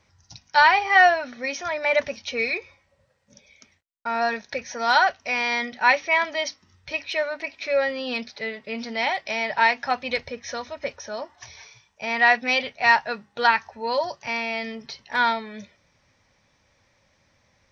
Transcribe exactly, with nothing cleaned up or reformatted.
I have recently made a picture out of pixel art, and I found this picture of a picture on the inter internet, and I copied it pixel for pixel, and I've made it out of black wool, and um